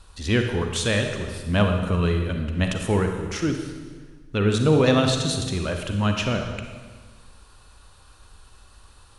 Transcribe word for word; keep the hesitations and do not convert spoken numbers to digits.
D'Esercourt said, with melancholy and metaphorical truth, "There is no elasticity left in my child."